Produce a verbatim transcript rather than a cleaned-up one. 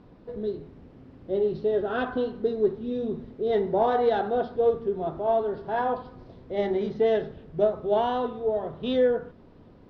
me. And he says, I can't be with you in body. I must go to my Father's house. And he says, but while you are here,